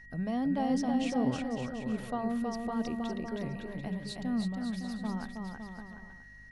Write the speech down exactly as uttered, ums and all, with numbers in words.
A man dies on shore. He'd follow his body to the grave, and a stone marks the spot.